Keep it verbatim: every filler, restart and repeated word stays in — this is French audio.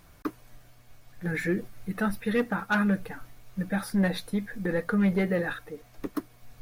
Le jeu est inspiré par Arlequin, le personnage type de la commedia dell'arte.